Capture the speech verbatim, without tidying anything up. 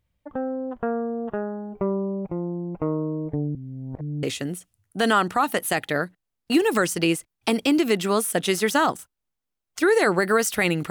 The nonprofit sector, universities, and individuals such as yourself. Through their rigorous training